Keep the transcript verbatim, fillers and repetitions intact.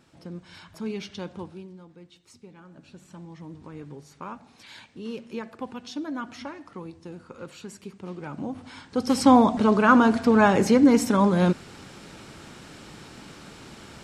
tym, co jeszcze powinno być wspierane przez samorząd województwa. I jak popatrzymy na przekrój tych wszystkich programów, to to są programy, które z jednej strony